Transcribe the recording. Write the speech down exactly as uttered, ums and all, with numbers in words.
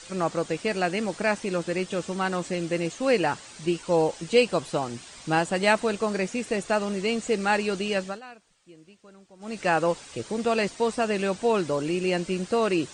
a proteger la democracia y los derechos humanos en Venezuela, dijo Jacobson. Más allá fue el congresista estadounidense Mario Díaz-Balart, quien dijo en un comunicado que junto a la esposa de Leopoldo, Lilian Tintori,